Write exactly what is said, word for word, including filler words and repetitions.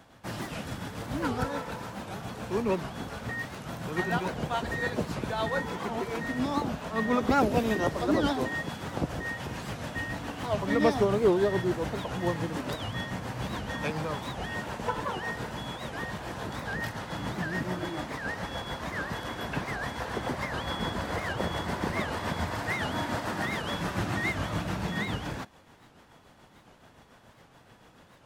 Tunod. Alam ko kung bakit sila nagsisigawan. Nagulat na ako kanina. Paglabas ko. Paglabas ko, nag-iuwi ako dito. Pagtakbuhan ko dito. Time now.